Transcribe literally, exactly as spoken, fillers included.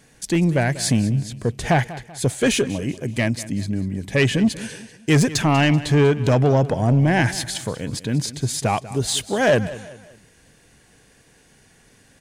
Existing vaccines protect sufficiently against these new mutations? Is it time to double up on masks, for instance, to stop the spread?